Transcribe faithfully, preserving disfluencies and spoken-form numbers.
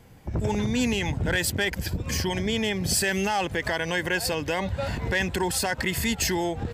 Un minim respect și un minim semnal pe care noi vrem să-l dăm pentru sacrificiu